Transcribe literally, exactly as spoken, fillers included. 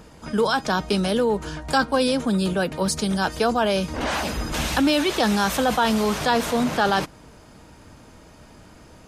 လိုအပ်တာပြင်မယ်လို့ကာကွယ်ရေးဝန်ကြီး Lloyd Austin ကပြောပါတယ်။အမေရိကန်ကဖိလစ်ပိုင်ကိုတိုင်ဖွန်းကာလာ